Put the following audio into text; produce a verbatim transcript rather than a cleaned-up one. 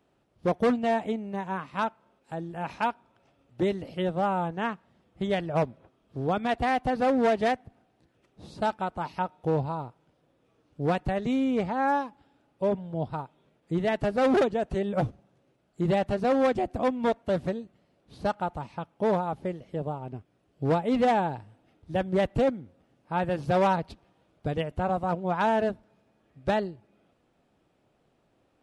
وقلنا إن أحق الأحق بالحضانة هي الأم، ومتى تزوجت سقط حقها وتليها أمها. إذا تزوجت الأم إذا تزوجت أم الطفل سقط حقها في الحضانة، وإذا لم يتم هذا الزواج بل اعترضه معارض بل